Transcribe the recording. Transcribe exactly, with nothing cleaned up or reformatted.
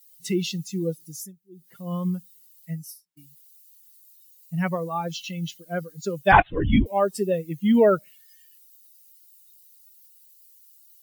invitation to us to simply come and see and have our lives changed forever. And so if that's where you are today, if you are